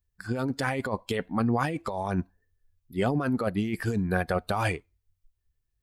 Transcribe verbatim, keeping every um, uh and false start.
เคืองใจก็เก็บมันไว้ก่อนเดี๋ยวมันก็ดีขึ้นนะเจ้าจ้อย